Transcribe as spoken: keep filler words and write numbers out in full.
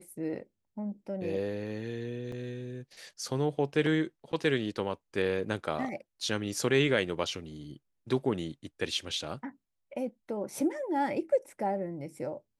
す。本当に。えー、そのホテル、ホテルに泊まって、なんか、はい。ちなみにそれ以外の場所に、どこに行ったりしました？あ、えっと、島がいくつかあるんですよ。